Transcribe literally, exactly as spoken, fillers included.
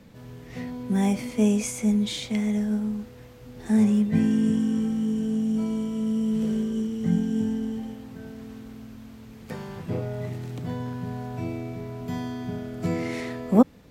My face in shadow, honeybee.